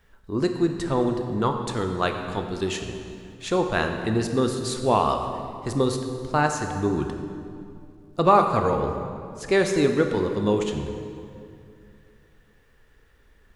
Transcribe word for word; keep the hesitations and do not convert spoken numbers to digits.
liquid-toned nocturne-like composition. Chopin in his most suave, his most placid mood. A barcarolle, scarcely a ripple of emotion.